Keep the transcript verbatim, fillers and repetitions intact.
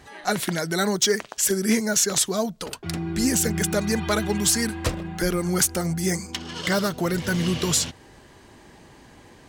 Al final de la noche, se dirigen hacia su auto. Piensan que están bien para conducir, pero no están bien. Cada cuarenta minutos